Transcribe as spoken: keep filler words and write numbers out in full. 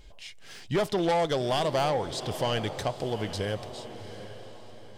You have to log a lot of hours to find a couple of examples.